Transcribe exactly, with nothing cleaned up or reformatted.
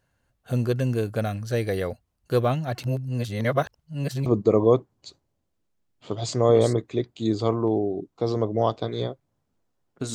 होंगो-दोंगो गोनां जायगायाव गोबां आथिं जेनेबा في الدرجات، فبحيث إن هو بص يعمل كليك يظهر له كذا مجموعة تانية.